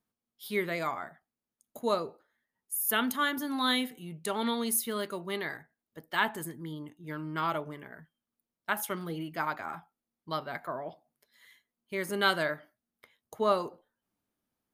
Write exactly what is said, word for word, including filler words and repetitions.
Here they are. Quote, sometimes in life, you don't always feel like a winner, but that doesn't mean you're not a winner. That's from Lady Gaga. Love that girl. Here's another. Quote,